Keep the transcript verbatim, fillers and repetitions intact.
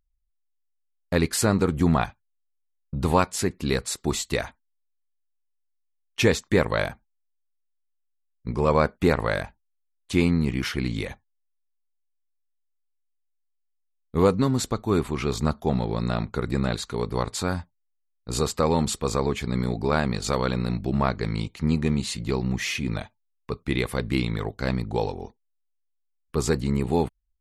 Александр Дюма. Двадцать лет спустя. Часть первая. Глава первая. Тень Ришелье. В одном из покоев уже знакомого нам кардинальского дворца, за столом с позолоченными углами, заваленным бумагами и книгами, сидел мужчина, подперев обеими руками голову. Позади него,